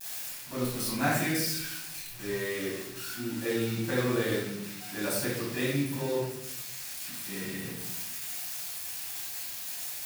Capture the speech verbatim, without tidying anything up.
buenos personajes, eh, el pedo de, del aspecto técnico, eh,